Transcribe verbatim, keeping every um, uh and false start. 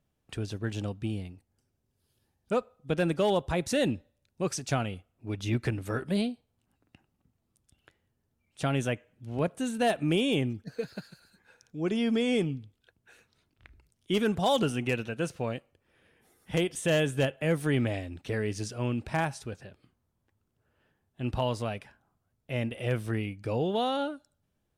to his original being. Oh, but then the Golem pipes in, looks at Chani. Would you convert me? Chani's like, what does that mean? What do you mean? Even Paul doesn't get it at this point. Hate says that every man carries his own past with him. And Paul's like, and every Gola?